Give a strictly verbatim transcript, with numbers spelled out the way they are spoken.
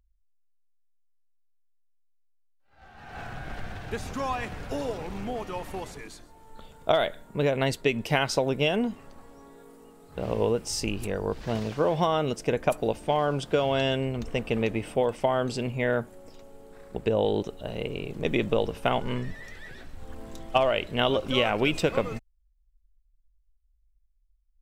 Destroy all Mordor forces. Alright, we got a nice big castle again. So let's see here. We're playing as Rohan. Let's get a couple of farms going. I'm thinking maybe four farms in here. We'll build a maybe build a fountain. Alright, now look, yeah, we took a